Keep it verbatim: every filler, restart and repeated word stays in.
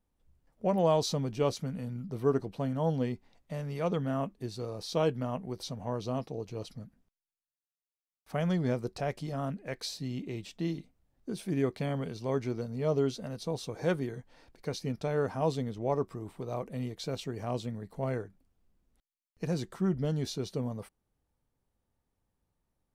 One allows some adjustment in the vertical plane only, and the other mount is a side mount with some horizontal adjustment. Finally, we have the Tachyon X C H D. This video camera is larger than the others, and it's also heavier because the entire housing is waterproof without any accessory housing required. It has a crude menu system on the